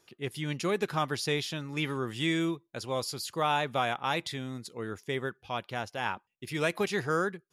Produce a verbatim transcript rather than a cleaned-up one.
If you enjoyed the conversation, leave a review as well as subscribe via iTunes or your favorite podcast app. If you like what you heard,